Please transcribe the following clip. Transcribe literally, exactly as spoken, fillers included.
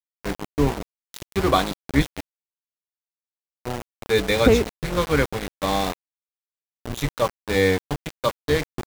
좀 기술을 많이 줄일 수 있어. 근데 내가 제... 지금 생각을 해보니까 음식값에 커피값에